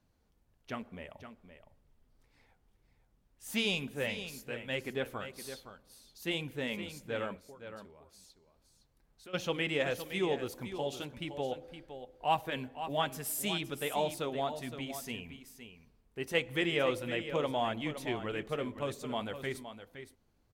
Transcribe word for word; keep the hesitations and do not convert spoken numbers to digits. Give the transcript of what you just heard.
Junk mail. Junk mail. Seeing things, Seeing things that, make a that make a difference. Seeing things Seeing that are important, that are important to us. Social media has Social fueled media this compulsion. This compulsion. People, People often, often want to see, want to but they see, also but they want, also to, be want to be seen. They take videos they take and they put them on YouTube, on or they put them, post them on their Facebook.